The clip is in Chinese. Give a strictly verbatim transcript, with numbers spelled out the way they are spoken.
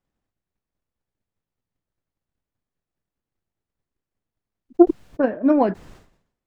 对，那我